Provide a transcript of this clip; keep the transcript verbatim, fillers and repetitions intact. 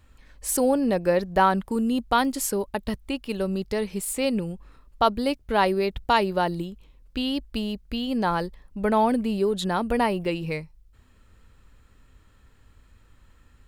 ਸੋਨਨਗਰ ਦਾਨਕੁਨੀ ਪੰਜ ਸੌ ਅਠੱਤੀ ਕਿਲੋਮੀਟਰ ਹਿੱਸੇ ਨੂੰ ਪਬਲਿਕ ਪ੍ਰਾਈਵੇਟ ਭਾਈਵਾਲੀ ਪੀ ਪੀ ਪੀ ਨਾਲ ਬਣਾਉਣ ਦੀ ਯੋਜਨਾ ਬਣਾਈ ਗਈ ਹੈ।